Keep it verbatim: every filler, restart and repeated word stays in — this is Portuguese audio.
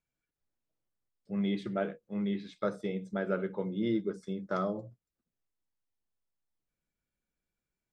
um nicho, um nicho de pacientes mais a ver comigo, assim, e tal.